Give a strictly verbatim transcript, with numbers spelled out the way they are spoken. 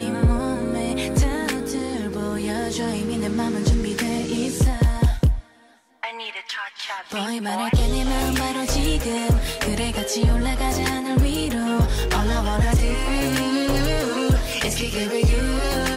이 몸에 다들 보여줘 이미 내 맘은 준비돼 있어 I need a cha-cha boy 말할게 내 마음 바로 지금 그래 같이 올라가자 하늘 위로 All I wanna do is kick it with you